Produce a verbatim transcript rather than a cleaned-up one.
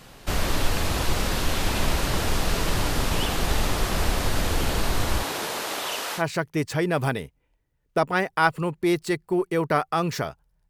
शक्ति छैन भने तपाईँ आफ्नो पेचेकको एउटा अंश